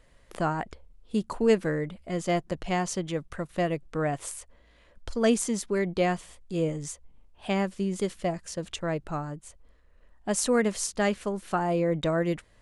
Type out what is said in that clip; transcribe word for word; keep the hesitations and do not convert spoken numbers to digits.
thought, he quivered as at the passage of prophetic breaths. Places where death is have these effects of tripods. A sort of stifled fire darted